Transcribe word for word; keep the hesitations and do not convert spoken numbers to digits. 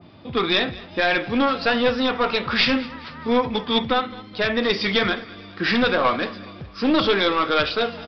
Otur diye. Yani bunu sen yazın yaparken kışın bu mutluluktan kendini esirgeme. Kışın da devam et. Şunu da söylüyorum arkadaşlar.